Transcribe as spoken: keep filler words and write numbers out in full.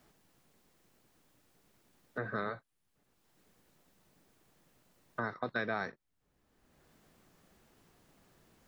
อ่าฮะอ่าเข้าใจได้